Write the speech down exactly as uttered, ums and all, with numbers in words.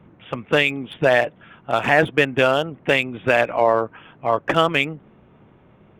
some things that uh, has been done, things that are are coming,